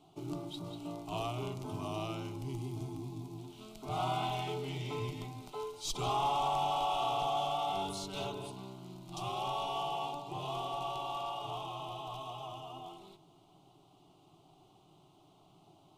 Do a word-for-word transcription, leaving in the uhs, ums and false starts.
I'm climbing, climbing, star steps above.